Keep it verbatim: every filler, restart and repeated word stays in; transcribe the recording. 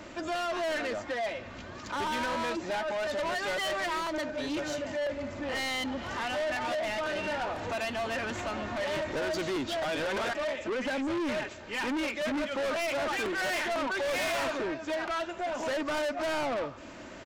The Awareness Day. Did you know Miss Zach Morris was Mister They were on the beach, and I don't remember what happened, but I know there was some party. There was a beach. I don't know. What does that mean? Yeah. Give me, give me four expressions. Say by the bell. Say by the bell.